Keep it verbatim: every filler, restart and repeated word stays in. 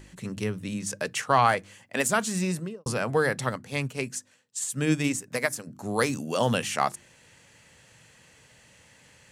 You can give these a try. And it's not just these meals. We're talking pancakes, smoothies. They got some great wellness shots.